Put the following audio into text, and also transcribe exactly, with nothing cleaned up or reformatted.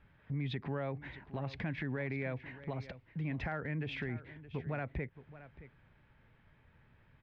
Music Row, lost country radio, lost the entire industry, but what I picked